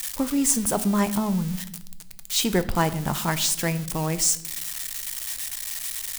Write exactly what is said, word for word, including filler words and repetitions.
"For reasons of my own," she replied in a harsh, strained voice.